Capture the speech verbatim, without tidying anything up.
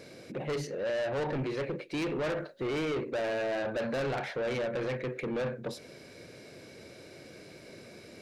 بحيث آه، هو كان بيذاكر كتير وانا كنت ايه ب- بتدلع شويه، بذاكر كميات بسيطه